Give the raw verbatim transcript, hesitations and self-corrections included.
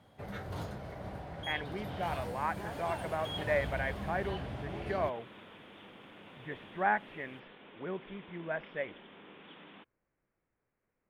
And we've got a lot to talk about today, but I've titled the show, Distractions Will Keep You Less Safe.